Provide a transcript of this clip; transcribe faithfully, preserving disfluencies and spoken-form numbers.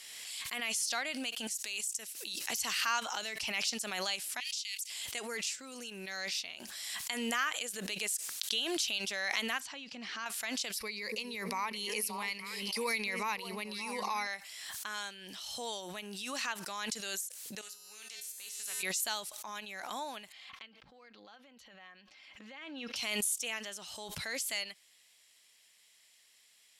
And I started making space to to have other connections in my life, friendships that were truly nourishing. And that is the biggest game changer. And that's how you can have friendships where you're in your body, is when you're in your body, when you are um, whole, when you have gone to those those wounded spaces of yourself on your own and poured love into them. Then you can stand as a whole person